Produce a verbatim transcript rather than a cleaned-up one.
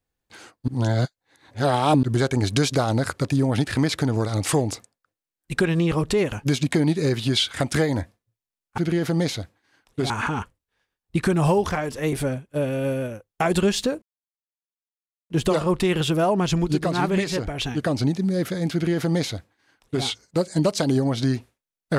Uh, ja, de bezetting is dusdanig dat die jongens niet gemist kunnen worden aan het front. Die kunnen niet roteren. Dus die kunnen niet eventjes gaan trainen. Die er even missen. Dus... Aha. Die kunnen hooguit even uh, uitrusten. Dus dan ja. roteren ze wel, maar ze moeten daarna weer inzetbaar zijn. Je kan ze niet even één, twee, drie even missen. Dus ja. dat, en dat zijn de jongens die